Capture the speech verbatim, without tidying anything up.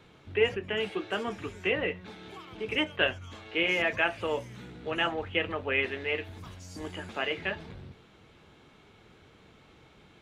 Ustedes se están insultando entre ustedes. ¿Qué cresta? ¿Que acaso una mujer no puede tener muchas parejas?